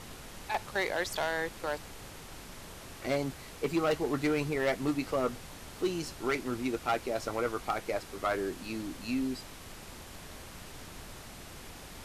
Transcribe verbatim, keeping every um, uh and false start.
At Crate R Star to our... And if you like what we're doing here at Movie Club, please rate and review the podcast on whatever podcast provider you use.